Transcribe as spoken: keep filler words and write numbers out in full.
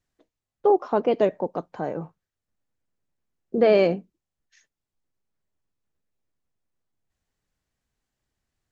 또 가게 될 것 같아요. 네.